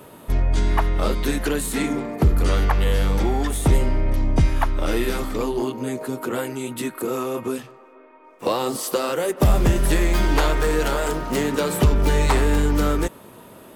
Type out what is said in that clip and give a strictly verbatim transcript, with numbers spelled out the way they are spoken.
А ты красив, как ранняя осень, а я холодный, как ранний декабрь. По старой памяти набираем недоступные нами